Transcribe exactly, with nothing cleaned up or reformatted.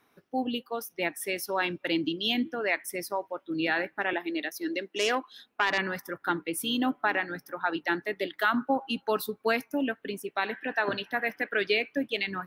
públicos, de acceso a emprendimiento, de acceso a oportunidades para la generación de empleo, para nuestros campesinos, para nuestros habitantes del campo y, por supuesto, los principales protagonistas de este proyecto y quienes nos